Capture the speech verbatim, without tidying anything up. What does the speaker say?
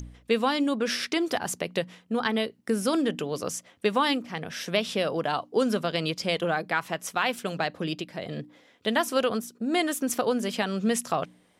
Wir wollen nur bestimmte Aspekte, nur eine gesunde Dosis. Wir wollen keine Schwäche oder Unsouveränität oder gar Verzweiflung bei PolitikerInnen. Denn das würde uns mindestens verunsichern und misstrauen.